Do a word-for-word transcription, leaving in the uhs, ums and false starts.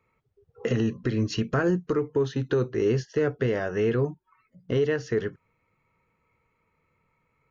El principal propósito de este apeadero era servir